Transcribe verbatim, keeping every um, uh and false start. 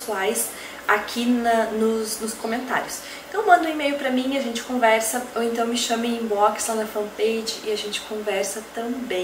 pessoais aqui na, nos, nos comentários. Então manda um e-mail pra mim, a gente conversa, ou então me chama em inbox lá na fanpage e a gente conversa também.